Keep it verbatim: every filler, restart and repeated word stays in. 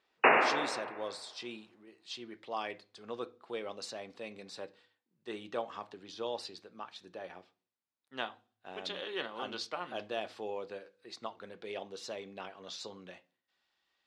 she said was she she replied to another query on the same thing and said they don't have the resources that Match of the Day have. No, um, which you know, and, understand, and therefore that it's not going to be on the same night on a Sunday.